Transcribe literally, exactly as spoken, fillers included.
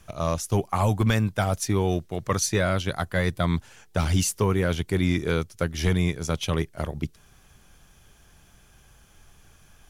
s tou augmentáciou poprsia, že aká je tam tá história, že kedy to tak ženy začali robiť.